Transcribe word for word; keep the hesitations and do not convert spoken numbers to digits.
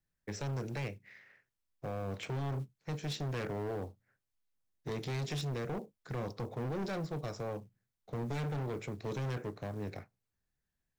썼는데, 어, 조언해주신 대로, 얘기해주신 대로 그런 어떤 공공장소 가서 공부해보는 걸 좀 도전해볼까 합니다.